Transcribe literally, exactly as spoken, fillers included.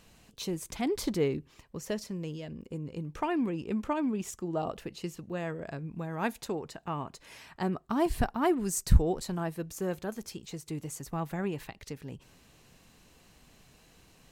teachers tend to do, or certainly um, in in primary in primary school art, which is where um, where I've taught art. Um, I've I was taught, and I've observed other teachers do this as well very effectively.